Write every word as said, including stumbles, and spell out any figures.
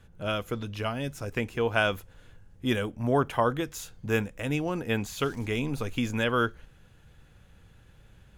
uh, for the Giants. I think he'll have, you know, more targets than anyone in certain games. Like he's never,